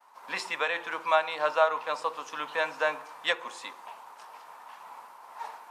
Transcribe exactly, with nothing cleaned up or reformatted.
لیستی بەرەی تورکمانی هەزار و پێنج سەد و چل و پێنج دەنگ یەک کورسی